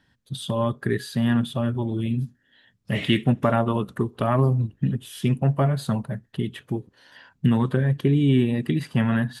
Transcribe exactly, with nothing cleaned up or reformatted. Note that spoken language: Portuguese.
Tô só crescendo, só evoluindo. Aqui, comparado ao outro que eu tava, sem comparação, cara. Que, tipo, no outro é aquele, aquele esquema, né?